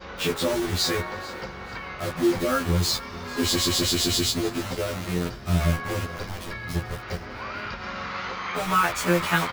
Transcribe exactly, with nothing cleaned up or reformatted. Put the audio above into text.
Shit's already sick. Uh, regardless, there's just, just, just, just no getting done here. Uh, I might to account